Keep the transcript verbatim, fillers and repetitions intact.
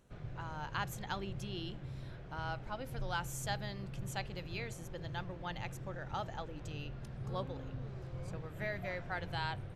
uh, Absent L E D, uh, probably for the last seven consecutive years, has been the number one exporter of L E D globally. So we're very, very proud of that.